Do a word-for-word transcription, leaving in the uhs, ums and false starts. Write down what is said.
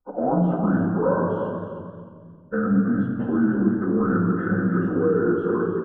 On-screen press, and he's pleading with Dorian to change his ways, or